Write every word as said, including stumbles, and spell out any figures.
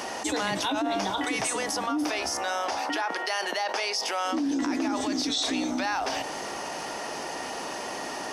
You mind drop, breathe you into my face numb, drop it down to that bass drum. I got what you dream about.